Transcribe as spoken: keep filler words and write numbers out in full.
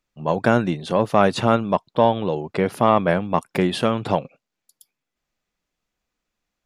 某間連鎖快餐麥當勞嘅花名麥記相同